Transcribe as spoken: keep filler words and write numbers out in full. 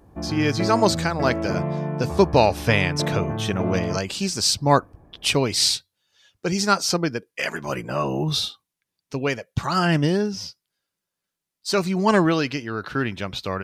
He is. He's almost kind of like the, the football fans coach in a way. Like, he's the smart choice, but he's not somebody that everybody knows the way that Prime is. So if you want to really get your recruiting jump started,